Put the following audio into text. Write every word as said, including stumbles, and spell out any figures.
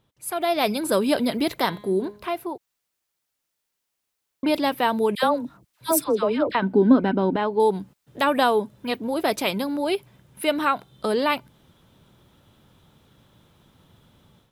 Sau đây là những dấu hiệu nhận biết cảm cúm, thai phụ. Đặc biệt là vào mùa đông, một số dấu hiệu cảm cúm ở bà bầu bao gồm đau đầu, nghẹt mũi và chảy nước mũi, viêm họng, ớn lạnh.